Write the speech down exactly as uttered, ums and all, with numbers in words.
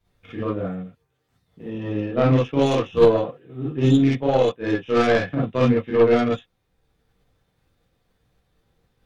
Filodano. E l'anno scorso il nipote, cioè Antonio Filodano